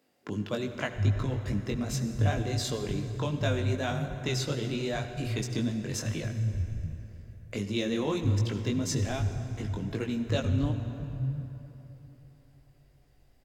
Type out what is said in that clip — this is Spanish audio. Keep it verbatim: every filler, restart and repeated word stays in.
Puntual y práctico en temas centrales sobre contabilidad, tesorería y gestión empresarial. El día de hoy nuestro tema será el control interno